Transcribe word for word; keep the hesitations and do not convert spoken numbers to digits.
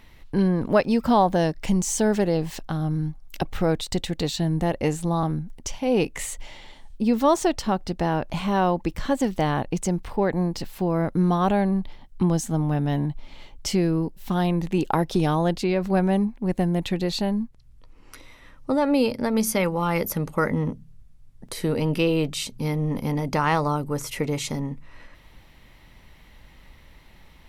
mm, what you call the conservative um, approach to tradition that Islam takes. You've also talked about how, because of that, it's important for modern Muslim women to find the archaeology of women within the tradition. Well, let me let me say why it's important to engage in, in a dialogue with tradition.